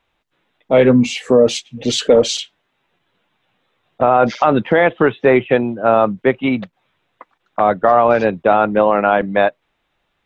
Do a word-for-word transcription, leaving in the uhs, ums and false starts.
items for us to discuss? Uh, on the transfer station, uh, Vicki uh, Garland and Don Miller and I met